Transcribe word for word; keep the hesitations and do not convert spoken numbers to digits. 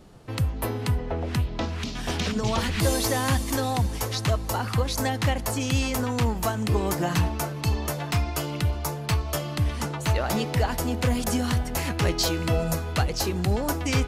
Ну а дождь за окном, что похож на картину Ван Гога, все никак не пройдет. Почему, почему ты